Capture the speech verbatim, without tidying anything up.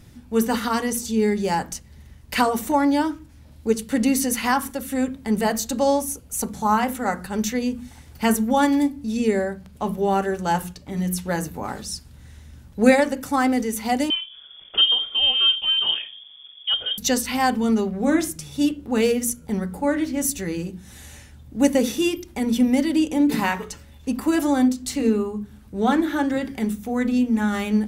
was the hottest year yet. California, which produces half the fruit and vegetables supply for our country, has one year of water left in its reservoirs. Where the climate is heading, just had one of the worst heat waves in recorded history, with a heat and humidity impact equivalent to one hundred forty-nine